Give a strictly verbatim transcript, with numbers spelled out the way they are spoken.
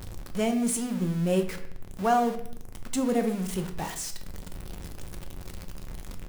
Then this evening make, well, do whatever you think best.